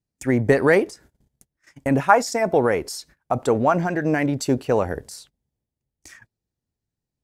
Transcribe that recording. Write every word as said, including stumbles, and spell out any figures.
three bit rate, and high sample rates up to one hundred ninety-two kilohertz.